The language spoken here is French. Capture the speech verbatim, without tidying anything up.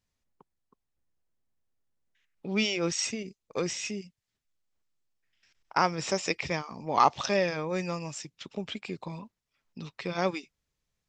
Oui, aussi, aussi. Ah, mais ça, c'est clair, hein. Bon, après, euh, oui, non, non, c'est plus compliqué, quoi, hein. Donc, euh, ah oui.